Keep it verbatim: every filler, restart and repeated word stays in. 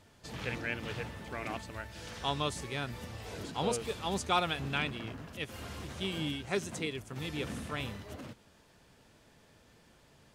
getting randomly hit and thrown off somewhere. Almost again. Almost almost got him at ninety. If he hesitated for maybe a frame.